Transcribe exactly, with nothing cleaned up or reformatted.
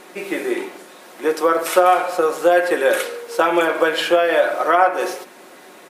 Для Творца, Создателя, самая большая радость